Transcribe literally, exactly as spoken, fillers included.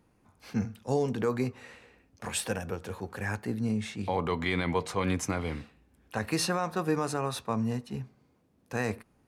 Hm, und, Dogi, proč jste nebyl trochu kreativnější? O Dogi nebo co, nic nevím. Taky se vám to vymazalo z paměti? To je